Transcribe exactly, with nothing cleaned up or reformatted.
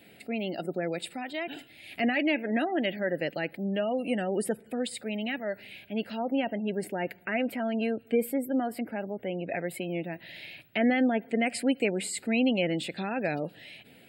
screening of the Blair Witch Project, and I'd never, no one had heard of it. Like, no, you know, it was the first screening ever. And he called me up and he was like, I'm telling you, this is the most incredible thing you've ever seen in your time. And then, like, the next week they were screening it in Chicago.